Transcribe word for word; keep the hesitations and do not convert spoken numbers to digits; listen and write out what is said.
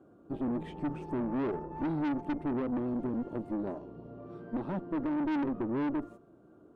is an excuse for war. He used it to remind them of love. Mahatma Gandhi made the word of